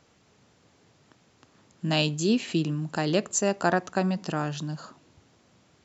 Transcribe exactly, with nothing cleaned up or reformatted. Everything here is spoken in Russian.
найди фильм коллекция короткометражных